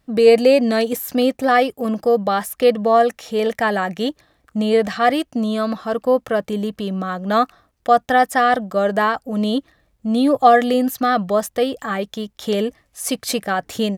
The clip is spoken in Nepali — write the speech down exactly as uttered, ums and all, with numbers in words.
बेरले नइस्मिथलाई उनको बास्केटबल खेलका लागि निर्धारित नियमहरूको प्रतिलिपि माग्न पत्राचार गर्दा उनी न्यु अर्लिन्समा बस्दै आएकी खेल शिक्षिका थिइन्।